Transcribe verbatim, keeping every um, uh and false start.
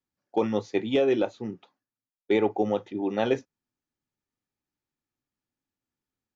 conocería del asunto, pero como el tribunal